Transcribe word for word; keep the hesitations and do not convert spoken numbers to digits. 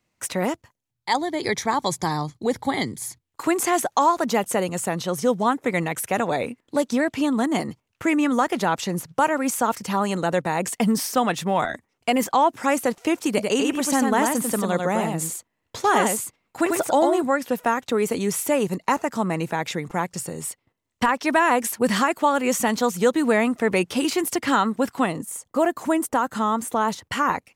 Trip? Elevate your travel style with Quince. Quince has all the jet-setting essentials you'll want for your next getaway, like European linen, premium luggage options, buttery soft Italian leather bags, and so much more. And is all priced at fifty to eighty percent less than similar brands. Plus, Quince only works with factories that use safe and ethical manufacturing practices. Pack your bags with high-quality essentials you'll be wearing for vacations to come with Quince. Go to quince.com slash pack